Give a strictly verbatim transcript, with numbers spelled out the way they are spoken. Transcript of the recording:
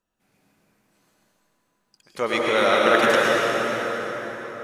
Trovi quella, quella che ti